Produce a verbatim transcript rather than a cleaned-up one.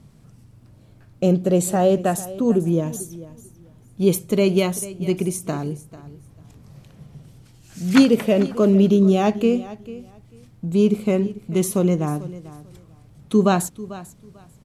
entre saetas turbias y estrellas de cristal. Virgen con miriñaque, virgen de soledad, tú vas